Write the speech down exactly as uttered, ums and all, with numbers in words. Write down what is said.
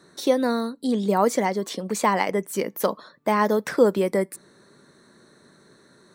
天呢一聊起来就停不下来的节奏，大家都特别的